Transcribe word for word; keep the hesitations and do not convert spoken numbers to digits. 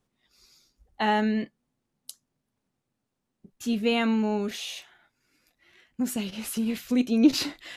Um, tivemos, não sei, assim, aflitinhos,